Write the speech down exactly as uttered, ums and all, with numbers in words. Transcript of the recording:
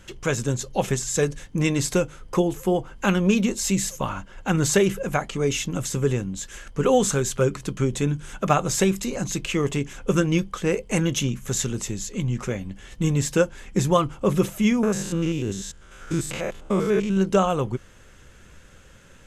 President's office said Niinistö called for an immediate ceasefire and the safe evacuation of civilians, but also spoke to Putin about the safety and security of the nuclear energy facilities in Ukraine. Niinistö is one of the few Western leaders who said already the dialogue with